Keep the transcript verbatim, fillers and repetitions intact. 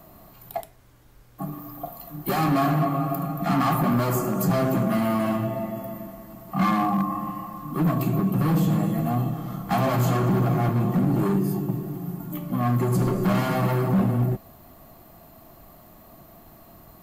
Y'all know, y'all know I'm from Lexington, Kentucky, man. Um, we're gonna keep it pushing, you know. I gotta show people how we do this. We're gonna get to the bag.